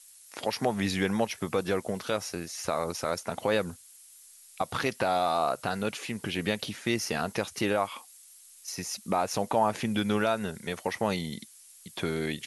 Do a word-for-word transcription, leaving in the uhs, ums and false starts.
franchement, visuellement, tu peux pas dire le contraire, c'est, ça, ça reste incroyable. Après, t'as, t'as un autre film que j'ai bien kiffé, c'est Interstellar. C'est, bah, c'est encore un film de Nolan, mais franchement, il, il te, il